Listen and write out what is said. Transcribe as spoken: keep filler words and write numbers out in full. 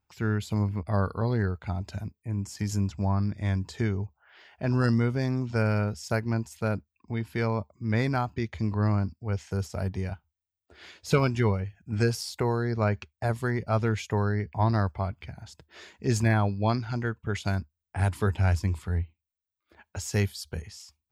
through some of our earlier content in seasons one and two and removing the segments that we feel may not be congruent with this idea. So enjoy. This story, like every other story on our podcast, is now one hundred percent advertising free. A safe space.